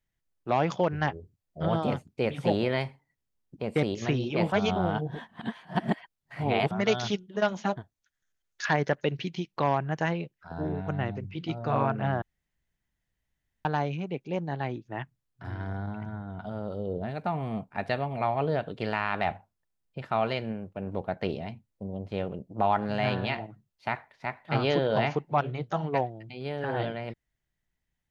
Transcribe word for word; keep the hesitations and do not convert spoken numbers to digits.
ร้อยคนโอ้โหน่ะโอ้เออเจ็ดเจ็ดมีหกสีเลยเจ็ดสีมันเจ็ดสีมีเจ็ดอ๋อ โอ้ก็ยิ่งโหแหมไม่ได้คิดเรื่องสักใครจะเป็นพิธีกรน่าจะให้อ่ครูคนไหนาเป็นพิเอธีกรอ่าออะไรให้เด็กเล่นอะไรอีกนะอือ่ามเออเอองั้นก็ต้องอาจจะต้องเราก็เลือกกีฬาแบบที่เขาเล่นเป็นปกติไหมคุณคุณเชลเป็นบอลอะไรอ่อย่างเงี้ยาชักชักเขอ่าย่อฟุตบอไหมลฟุตบอลนี่ต้องลชักงเขย่อใช่อะไร